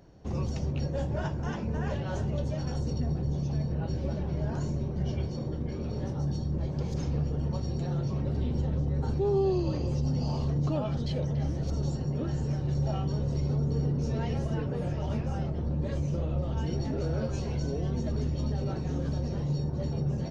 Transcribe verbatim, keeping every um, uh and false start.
Oh Gott.